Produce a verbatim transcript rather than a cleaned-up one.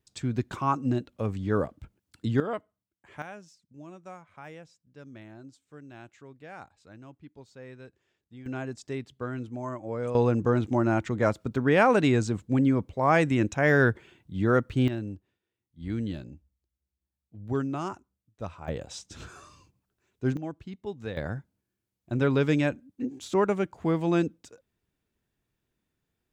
to the continent of Europe. Europe has one of the highest demands for natural gas. I know people say that the United States burns more oil and burns more natural gas, but the reality is if when you apply the entire European Union, we're not the highest. There's more people there, and they're living at sort of equivalent